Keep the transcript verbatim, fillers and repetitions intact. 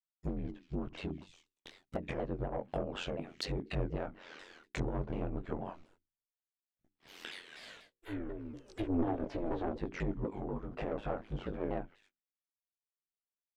motiv. Hvad er det, der var årsagen til, at jeg gjorde, hvad jeg nu gjorde? Det er meget, der tænker sig til type otte, kan jeg sagtens være.